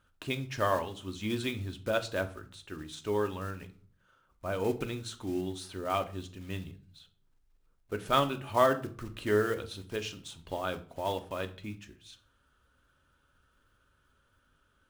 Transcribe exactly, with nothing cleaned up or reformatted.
King Charles was using his best efforts to restore learning by opening schools throughout his dominions, but found it hard to procure a sufficient supply of qualified teachers.